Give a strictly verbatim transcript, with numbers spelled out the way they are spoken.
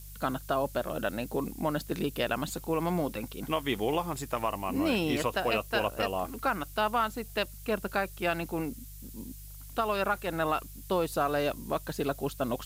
kannattaa operoida, niin kuin monesti liike-elämässä kuulemma muutenkin. No vivullahan sitä varmaan noin niin, isot että, pojat että, tuolla pelaa. Kannattaa vaan sitten kerta kaikkiaan niin kuin taloja rakennella toisaalle ja vaikka sillä kustannuksella